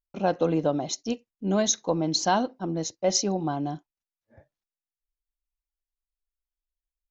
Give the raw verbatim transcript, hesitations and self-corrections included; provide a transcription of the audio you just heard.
ratolí domèstic no és comensal amb l'espècie humana.